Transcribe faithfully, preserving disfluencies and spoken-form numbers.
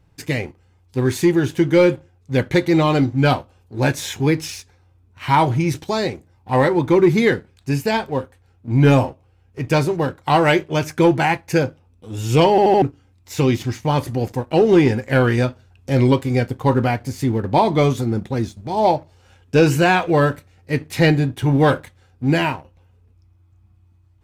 game. The receiver's too good. They're picking on him. No. Let's switch how he's playing. All right, we'll go to here. Does that work? No, it doesn't work. All right, let's go back to zone. So he's responsible for only an area and looking at the quarterback to see where the ball goes and then plays the ball. Does that work? It tended to work. Now,